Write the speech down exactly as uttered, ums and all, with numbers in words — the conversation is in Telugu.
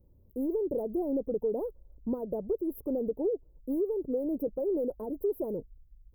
ఈవెంట్ రద్దు అయినప్పుడు కూడా మా డబ్బు తీసుకున్నందుకు ఈవెంట్ మేనేజర్పై నేను అరిచేశాను.